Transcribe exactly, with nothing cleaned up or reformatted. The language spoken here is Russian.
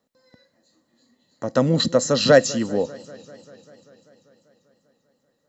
потому что сажать его